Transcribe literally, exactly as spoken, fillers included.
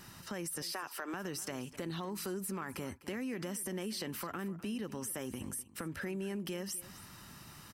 place to shop for Mother's Day than Whole Foods Market. They're your destination for unbeatable savings, from premium gifts